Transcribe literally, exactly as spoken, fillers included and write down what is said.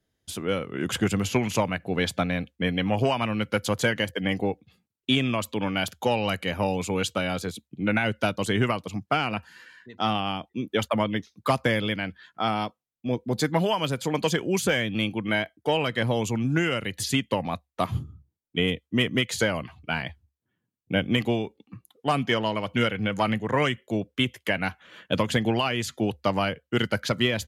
yksi kysymys sun somekuvista, niin, niin, niin mä oon huomannut nyt, että sä oot selkeästi niin kuin innostunut näistä kollegehousuista ja siis ne näyttää tosi hyvältä sun päällä, uh, josta mä oon niin kateellinen. Uh, Mutta mut sitten mä huomasin, että sulla on tosi usein niin kun ne kollegehousun nyörit sitomatta. Niin mi, miksi se on näin? Ne niin kuin lantiolla olevat nyörit, ne vaan niin kuin roikkuu pitkänä. Että onko se niin kuin laiskuutta vai yritätkö sä viestiä